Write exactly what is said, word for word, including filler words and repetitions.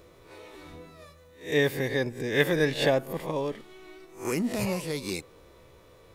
F, gente. F en el chat, por favor. Cuéntanos leyenda.